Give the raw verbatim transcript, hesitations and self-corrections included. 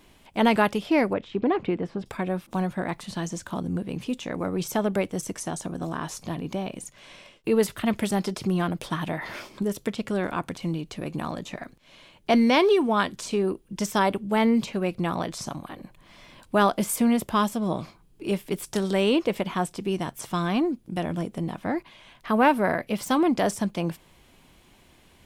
And I got to hear what she'd been up to. This was part of one of her exercises called the Moving Future, where we celebrate the success over the last ninety days. It was kind of presented to me on a platter, this particular opportunity to acknowledge her. And then you want to decide when to acknowledge someone. Well, as soon as possible. If it's delayed, if it has to be, that's fine. Better late than never. However, if someone does something